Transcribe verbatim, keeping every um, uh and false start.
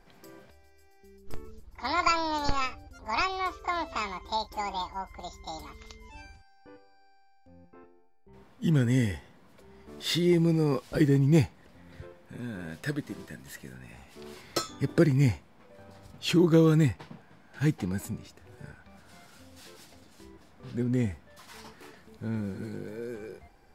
この番組はご覧のスポンサーの提供でお送りしています。今ね シーエム の間にね食べてみたんですけどね、やっぱりね生姜はね入ってませんでした。でもね、うん